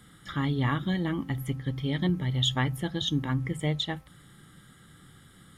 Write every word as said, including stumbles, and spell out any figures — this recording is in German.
Drei Jahre lang als Sekretärin bei der Schweizerischen Bankgesellschaft